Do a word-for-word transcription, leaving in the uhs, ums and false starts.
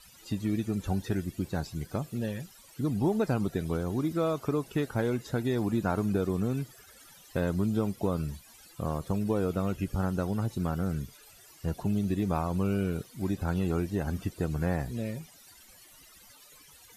지지율이 좀 정체를 빚고 있지 않습니까? 네. 이건 무언가 잘못된 거예요. 우리가 그렇게 가열차게 우리 나름대로는 문정권, 어, 정부와 여당을 비판한다고는 하지만은 네, 국민들이 마음을 우리 당에 열지 않기 때문에 네.